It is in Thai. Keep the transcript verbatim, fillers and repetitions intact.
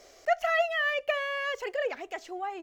ก็ใช่ไงแกฉันก็เลยอยากให้แกช่วย